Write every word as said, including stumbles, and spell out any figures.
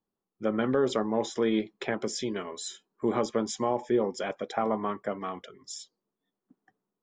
The members are mostly campesinos, who husband small fields at the Talamanca Mountains.